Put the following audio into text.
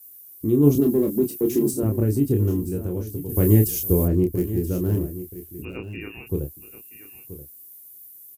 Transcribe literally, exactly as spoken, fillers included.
Не нужно было быть очень сообразительным для того, чтобы понять, что они пришли за нами. Куда?